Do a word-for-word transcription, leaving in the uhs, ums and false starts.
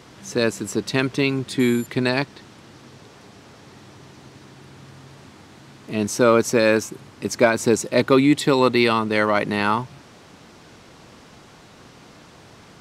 It says it's attempting to connect. And so it says, it's got, it says Echo Utility on there right now.